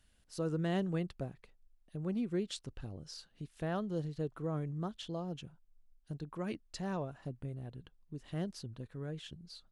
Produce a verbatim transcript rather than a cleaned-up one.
So the man went back, and when he reached the palace, he found that it had grown much larger, and a great tower had been added, with handsome decorations.